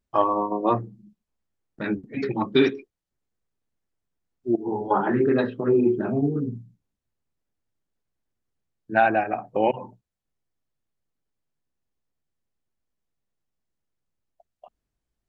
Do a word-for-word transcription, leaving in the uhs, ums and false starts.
آه، ده أنت جيت في منطقتي. وعليه كده شوية ليمون. لا لا لا، حوار.